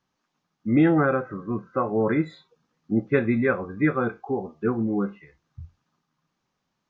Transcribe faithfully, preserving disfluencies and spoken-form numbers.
Mi ara tebduḍ taɣuṛi-s, nekk ad iliɣ bdiɣ rekkuɣ ddaw n wakal.